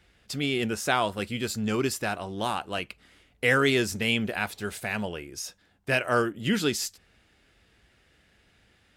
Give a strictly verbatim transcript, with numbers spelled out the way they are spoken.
to me in the South, like you just notice that a lot, like areas named after families that are usually st-